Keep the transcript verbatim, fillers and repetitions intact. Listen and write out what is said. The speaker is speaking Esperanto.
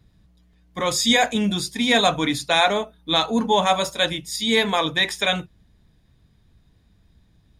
Pro sia industria laboristaro la urbo havas tradicie maldekstran